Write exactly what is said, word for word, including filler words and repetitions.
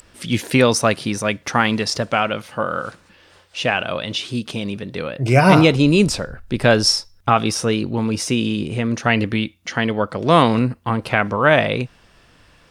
It feels like he's like trying to step out of her shadow, and he can't even do it. Yeah, and yet he needs her, because obviously when we see him trying to be trying to work alone on Cabaret,